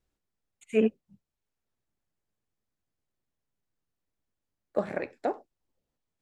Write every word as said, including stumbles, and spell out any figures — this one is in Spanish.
Sí, correcto.